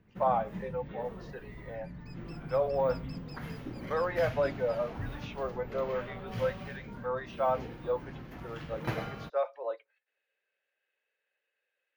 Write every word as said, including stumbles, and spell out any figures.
five in Oklahoma City, and no one. Murray had like a, a really short window where he was like hitting Murray shots and Jokic was doing like Jokic stuff, but like